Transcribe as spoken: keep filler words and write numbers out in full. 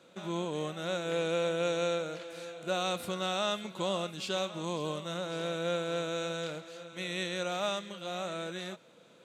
شبونه دفنم کن شبونه میرم غریب